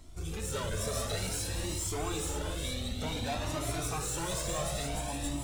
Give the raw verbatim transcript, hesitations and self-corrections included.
Divisão dessas três funções que estão ligadas às sensações que nós temos quando